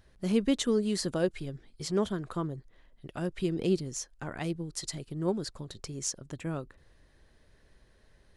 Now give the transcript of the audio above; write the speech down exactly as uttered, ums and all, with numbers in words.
The habitual use of opium is not uncommon, and opium eaters are able to take enormous quantities of the drug.